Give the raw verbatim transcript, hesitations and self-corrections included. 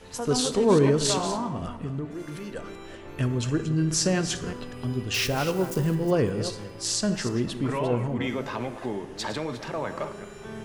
It's the story of Sarama in the Rig Veda, and was written in Sanskrit under the shadow of the Himalayas centuries before Homer.